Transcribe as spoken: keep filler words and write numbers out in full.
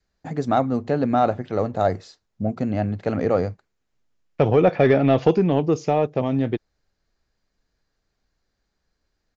احجز معاه ونتكلم معاه على فكرة، لو انت عايز ممكن يعني نتكلم، ايه رأيك؟ طب هقول لك حاجة، أنا فاضي النهاردة الساعة تمانية بالليل.